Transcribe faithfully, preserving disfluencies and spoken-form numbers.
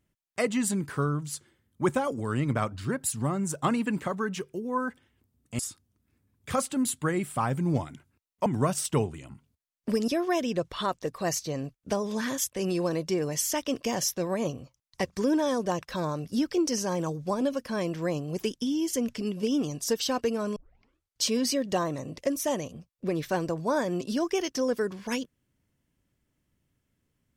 edges and curves without worrying about drips, runs, uneven coverage, or Custom Spray five in one. Um, Rust-Oleum. When you're ready to pop the question, the last thing you want to do is second-guess the ring. At Blue Nile dot com, you can design a one-of-a-kind ring with the ease and convenience of shopping online. Choose your diamond and setting. When you find the one, you'll get it delivered right